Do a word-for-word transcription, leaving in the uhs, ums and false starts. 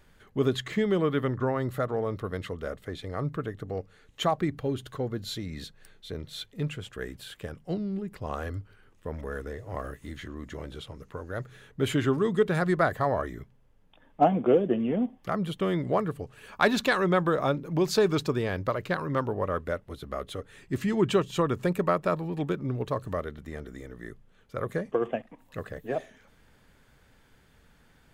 With its cumulative and growing federal and provincial debt facing unpredictable, choppy post-COVID seas, since interest rates can only climb from where they are. Yves Giroux joins us on the program. Mister Giroux, good to have you back. How are you? I'm good, and you? I'm just doing wonderful. I just can't remember, uh, we'll save this to the end, but I can't remember what our bet was about. So if you would just sort of think about that a little bit, and we'll talk about it at the end of the interview. Is that okay? Perfect. Okay. Yep.